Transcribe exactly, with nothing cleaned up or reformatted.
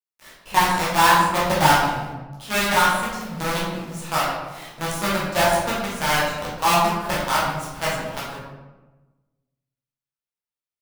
Cast a last look about him. Curiosity burning in his heart, and a sort of desperate desire to put all he could out of his present hunger.